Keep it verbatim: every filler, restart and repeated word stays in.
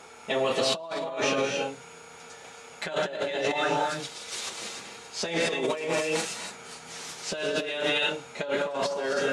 and with the sawing motion, cut that hinge line. Same for the wing, set it in, cut across there.